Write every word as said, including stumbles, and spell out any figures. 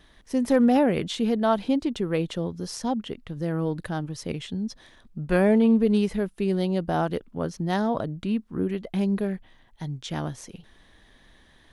Since her marriage, she had not hinted to Rachel of the subject of their old conversations. Burning beneath her feeling about it was now a deep-rooted anger and jealousy.